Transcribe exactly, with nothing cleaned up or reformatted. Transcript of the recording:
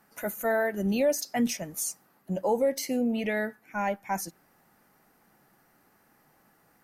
prefer the nearest entrance, an over two metre high passageway.